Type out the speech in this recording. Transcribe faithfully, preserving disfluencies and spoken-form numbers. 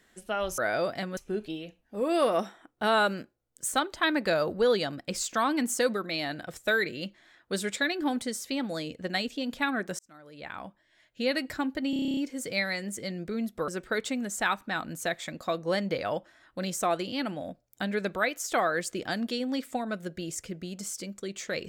That was bro and was spooky. Ooh. Um, some time ago, William, a strong and sober man of thirty, was returning home to his family the night he encountered the Snarly Yow. He had accompanied his errands in Boonesboro, was approaching the South Mountain section called Glendale when he saw the animal. Under the bright stars, the ungainly form of the beast could be distinctly traced.